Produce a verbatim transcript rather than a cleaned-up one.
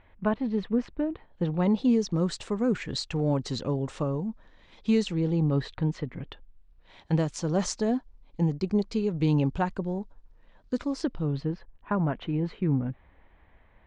But it is whispered that when he is most ferocious towards his old foe, he is really most considerate, and that Celesta, in the dignity of being implacable, little supposes how much he is humoured.